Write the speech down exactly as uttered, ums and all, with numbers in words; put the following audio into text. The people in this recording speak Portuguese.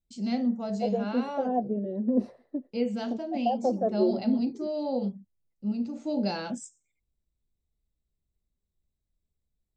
né? Não pode Mas a gente errar. sabe, né? Não é Exatamente. pra Então, saber. é muito, muito fugaz.